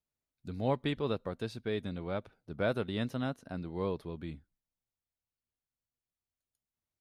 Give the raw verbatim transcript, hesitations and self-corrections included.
The more people that participate in the web, the better the internet and the world will be.